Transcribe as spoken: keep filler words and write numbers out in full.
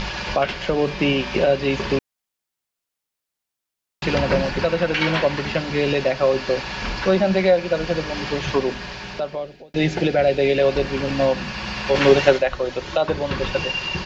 পার্শ্ববর্তী যে স্কুল ছিল মোটামুটি তাদের সাথে বিভিন্ন কম্পিটিশন গেলে দেখা হইতো, তো ওইখান থেকে আর কি তাদের সাথে বন্ধুত্ব শুরু। তারপর ওদের স্কুলে বেড়াইতে গেলে ওদের বিভিন্ন বন্ধুদের সাথে দেখা হইতো, তাদের বন্ধুদের সাথে